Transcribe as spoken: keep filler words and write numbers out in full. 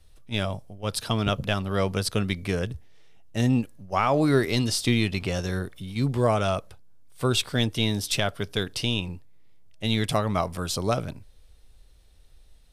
you know, what's coming up down the road, but it's going to be good. And while we were in the studio together, you brought up First Corinthians chapter thirteen, and you were talking about verse eleven.